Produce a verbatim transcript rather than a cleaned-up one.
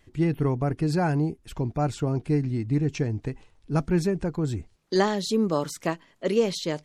Pietro Barchesani, scomparso anch'egli di recente, la presenta così. La Szymborska riesce a